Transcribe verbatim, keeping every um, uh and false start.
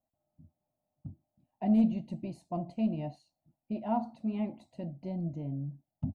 I need you to be spontaneous. He asked me out to Din Din.